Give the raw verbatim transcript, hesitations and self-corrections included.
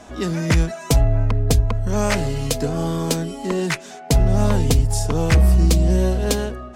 Yeah, yeah. Ride on, yeah. Night off, yeah.